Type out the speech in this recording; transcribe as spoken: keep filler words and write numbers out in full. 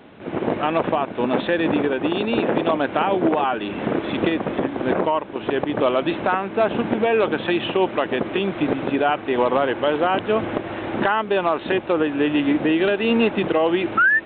hanno fatto una serie di gradini fino a metà uguali, sicché il corpo si abitua alla distanza. Sul più bello che sei sopra, che tenti di girarti e guardare il paesaggio, cambiano al setto dei, dei, dei gradini e ti trovi